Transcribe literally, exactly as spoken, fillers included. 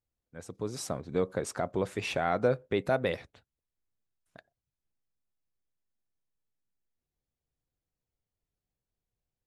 Nessa posição, entendeu? Com a escápula fechada, peito aberto.